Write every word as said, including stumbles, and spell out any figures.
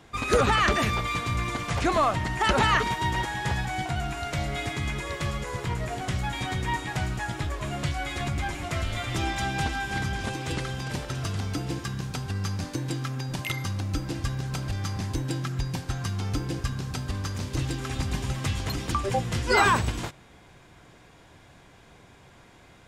Come on! Yeah!